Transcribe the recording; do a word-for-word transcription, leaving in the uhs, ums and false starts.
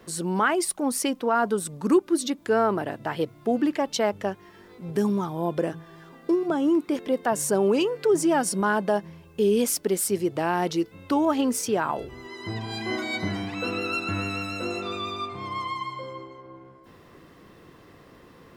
Os mais conceituados grupos de câmara da República Tcheca dão à obra uma interpretação entusiasmada e expressividade torrencial.